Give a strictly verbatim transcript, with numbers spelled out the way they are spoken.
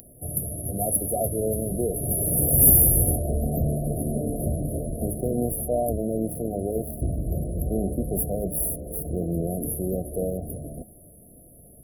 And that's exactly what we're going to do. And sing this song and maybe sing a verse in people's heads when you want to up there.